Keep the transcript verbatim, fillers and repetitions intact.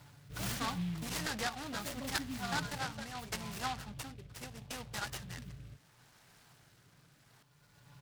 Enfin, il est le garant d'un soutien interarmé organisé en fonction des priorités opérationnelles.